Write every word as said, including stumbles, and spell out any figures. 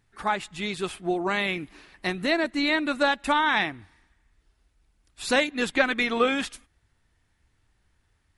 Christ Jesus will reign. And then at the end of that time, Satan is going to be loosed